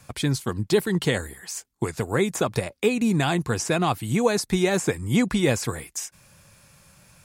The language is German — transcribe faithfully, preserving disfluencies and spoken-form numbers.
options from different carriers with rates up to eighty-nine percent off U S P S and U P S rates.